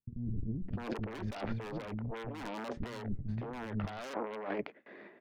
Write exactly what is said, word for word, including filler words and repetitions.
the police officer was like, well, you know, unless they're stealing your car or like